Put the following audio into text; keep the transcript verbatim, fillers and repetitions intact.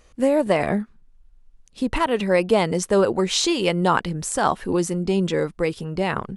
There, there. He patted her again as though it were she and not himself who was in danger of breaking down.